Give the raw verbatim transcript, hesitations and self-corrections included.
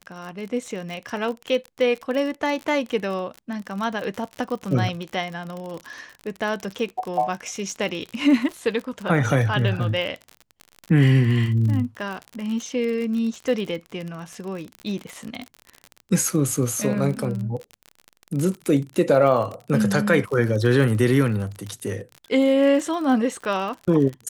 かあれですよね、カラオケってこれ歌いたいけど、なんかまだ歌ったことうん。ないみたいなのを歌うと結構爆死したりすることはいはいあるはいはい。ので、うんうんうんなんか練習に一人でっていうのはすごいいいですね。うん。そうそううそう。なんんうん。かもう、ずっと言ってたら、なんか高いうんうん。声が徐々に出るようになってきて。ええ、そうなんですか？そう、